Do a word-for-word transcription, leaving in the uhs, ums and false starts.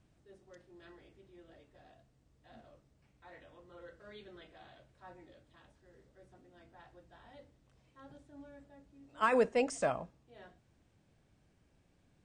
this working memory. If you do like a, a I don't know, a motor, or even like a cognitive task or, or something like that, would that have a similar effect? I would think so. Yeah.